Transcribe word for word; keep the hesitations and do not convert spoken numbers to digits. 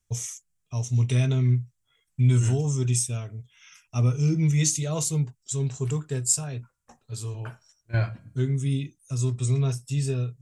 auf, auf modernem Niveau, mhm. würde ich sagen. Aber irgendwie ist die auch so ein, so ein Produkt der Zeit. Also ja. irgendwie, also besonders diese